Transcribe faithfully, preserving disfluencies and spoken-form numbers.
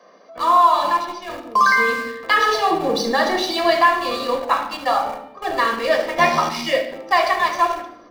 哦，那是限五行。那是限五行呢，就是因为当年有法定的困难，没有参加考试，在障碍消除